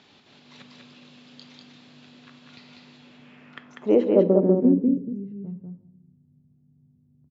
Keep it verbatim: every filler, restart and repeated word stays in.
Стрижка бороды.